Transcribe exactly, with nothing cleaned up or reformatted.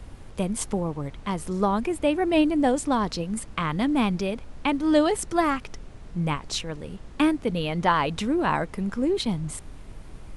Thenceforward, as long as they remained in those lodgings, Anna mended, and Louis blacked. Naturally, Anthony and I drew our conclusions.